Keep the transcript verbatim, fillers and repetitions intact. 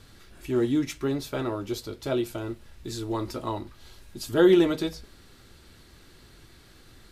If you're a huge Prince fan or just a Tele fan, this is one to own. It's very limited.